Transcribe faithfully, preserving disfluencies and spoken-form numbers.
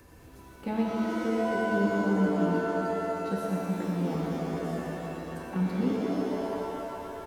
Going through the people, just like a command. Underneath.